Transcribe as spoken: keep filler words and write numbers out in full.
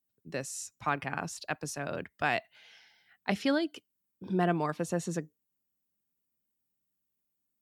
this podcast episode, but I feel like Metamorphosis is a